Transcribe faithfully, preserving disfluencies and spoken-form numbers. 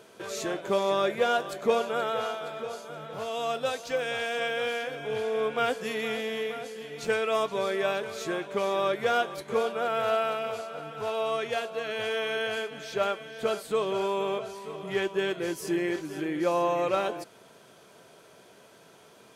شکایت کنم حالا که اومدی، چرا باید شکایت کنم؟ باید امشب تا صبح یه دل سیر زیارت